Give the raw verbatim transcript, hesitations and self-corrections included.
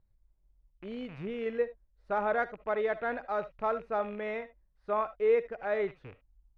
ई झील शहरक पर्यटन स्थलसभमे सँ एक अछि।